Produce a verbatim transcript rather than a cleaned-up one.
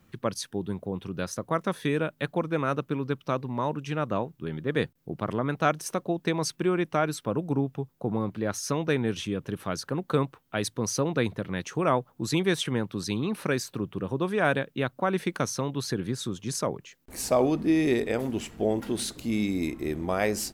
que participou do encontro desta quarta-feira, é coordenada pelo deputado Mauro de Nadal, do M D B. O parlamentar destacou temas prioritários para o grupo, como a ampliação da energia trifásica no campo, a expansão da internet rural, os investimentos em infraestrutura rodoviária e a qualificação dos serviços de saúde. Saúde é um dos pontos que mais